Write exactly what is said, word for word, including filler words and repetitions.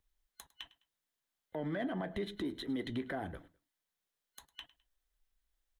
Omena matich tich mit gi kado.